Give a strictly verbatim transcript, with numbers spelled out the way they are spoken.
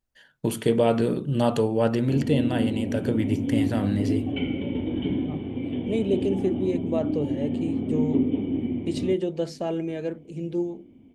उसके बाद ना तो वादे मिलते हैं, ना ये नेता कभी दिखते हैं सामने से। हाँ, नहीं लेकिन फिर भी एक बात तो है कि जो पिछले जो दस साल में अगर हिंदू